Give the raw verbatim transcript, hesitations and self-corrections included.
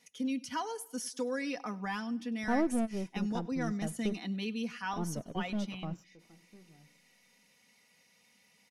Can you tell us the story around generics and what we are missing and maybe how supply chain